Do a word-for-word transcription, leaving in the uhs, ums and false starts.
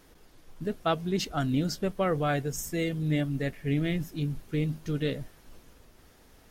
They publish a newspaper by the same name that remains in print today.